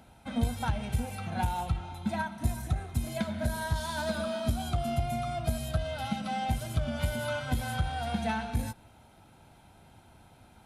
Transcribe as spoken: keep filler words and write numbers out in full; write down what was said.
รู้ไปทุกคราวอยากคือครึ่งเดียวกราวจาก